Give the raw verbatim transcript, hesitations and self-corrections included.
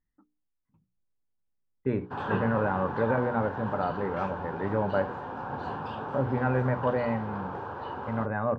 Sí, lo tengo en ordenador. Creo que había una versión para la Play, pero vamos, el de ello me parece- al final es mejor en, en ordenador.